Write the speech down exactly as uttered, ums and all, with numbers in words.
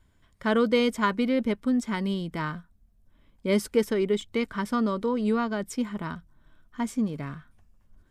가로되 자비를 베푼 자니이다. 예수께서 이르시되 가서 너도 이와 같이 하라 하시니라.